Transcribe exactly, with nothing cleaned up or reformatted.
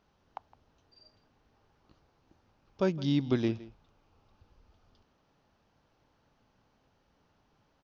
погибли